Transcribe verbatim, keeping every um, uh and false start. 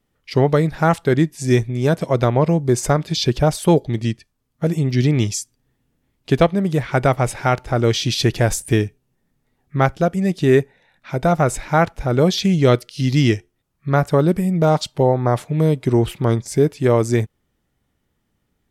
شما با این حرف دارید ذهنیت آدما رو به سمت شکست سوق میدید، ولی اینجوری نیست. کتاب نمیگه هدف از هر تلاشی شکسته. مطلب اینه که هدف از هر تلاشی یادگیریه. مطالب این بخش با مفهوم گروث مایندست یا ذهن